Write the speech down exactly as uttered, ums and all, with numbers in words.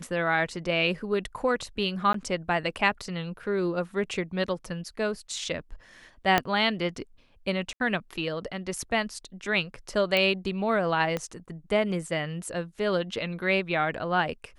there are today who would court being haunted by the captain and crew of Richard Middleton's ghost ship that landed in a turnip field and dispensed drink till they demoralized the denizens of village and graveyard alike.